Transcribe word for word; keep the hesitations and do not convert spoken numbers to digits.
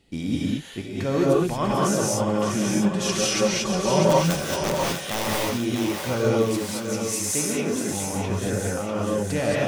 It goes on to destruction. It goes singing to their own death.